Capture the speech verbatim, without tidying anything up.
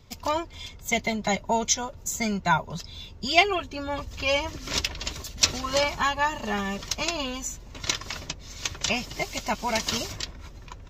con setenta y ocho centavos. Y el último que pude agarrar es este que está por aquí.